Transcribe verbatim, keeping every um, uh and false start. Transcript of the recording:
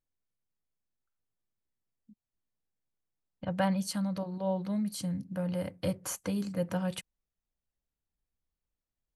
Ya ben İç Anadolu olduğum için böyle et değil de daha çok